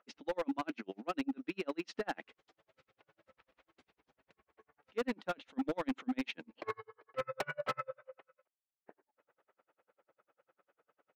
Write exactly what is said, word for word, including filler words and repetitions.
LoRa module running the B L E stack. Get in touch for more information.